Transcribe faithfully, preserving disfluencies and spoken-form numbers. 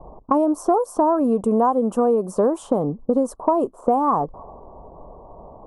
I am so sorry you do not enjoy exertion. It is quite sad.